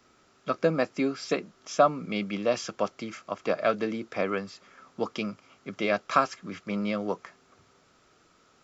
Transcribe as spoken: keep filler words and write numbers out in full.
Doctor Mathew said some may be less supportive of their elderly parents working if they are tasked with menial work